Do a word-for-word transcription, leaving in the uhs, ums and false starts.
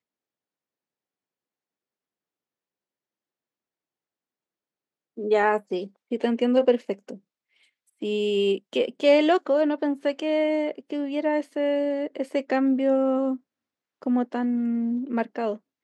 Ya, sí, sí te entiendo perfecto. Sí, qué qué loco, no pensé que que hubiera ese ese cambio como tan marcado.